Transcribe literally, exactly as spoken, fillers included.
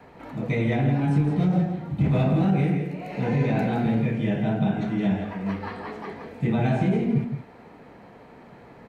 Oke, yang ngasih upah dibawa pulang ya, nanti nggak nambahin kegiatan panitia. Terima kasih.